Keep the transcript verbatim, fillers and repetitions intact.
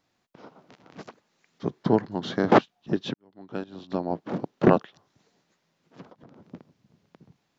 Тут турнулся, я тебе в магазин сдам обратно.